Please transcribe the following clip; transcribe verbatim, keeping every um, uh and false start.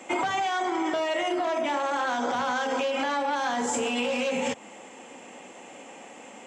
पैगंबर को या खाके नवासे